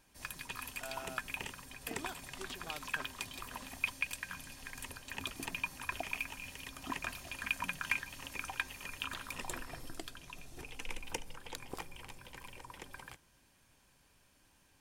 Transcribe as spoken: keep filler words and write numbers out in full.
Uh, hey look, Digimon's coming to you.